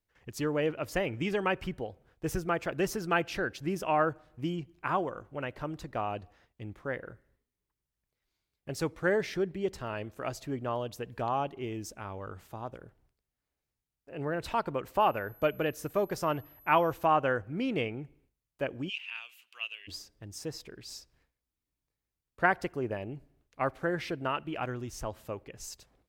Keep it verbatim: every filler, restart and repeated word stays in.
It's your way of, of saying, these are my people. This is my tri- this is my church. These are the hour when I come to God in prayer. And so prayer should be a time for us to acknowledge that God is our Father. And we're going to talk about Father, but, but it's the focus on our Father, meaning that we have brothers and sisters. Practically then, our prayer should not be utterly self-focused.